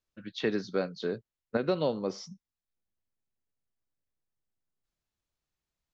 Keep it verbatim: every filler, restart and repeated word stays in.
İçeriz bence. Neden olmasın?